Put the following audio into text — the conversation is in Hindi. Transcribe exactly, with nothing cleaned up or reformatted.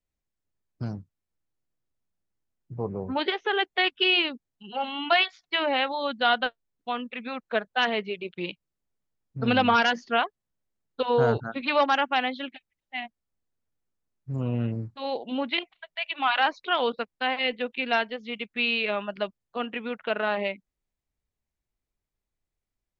हम्म। बोलो। मुझे ऐसा लगता है कि मुंबई जो है वो ज्यादा कंट्रीब्यूट करता है जीडीपी, तो मतलब हम्म। महाराष्ट्र, हाँ तो हाँ। क्योंकि वो हमारा फाइनेंशियल कैपिटल है। हम्म। तो मुझे ऐसा लगता है कि महाराष्ट्र हो सकता है जो कि लार्जेस्ट जीडीपी मतलब कंट्रीब्यूट कर रहा है।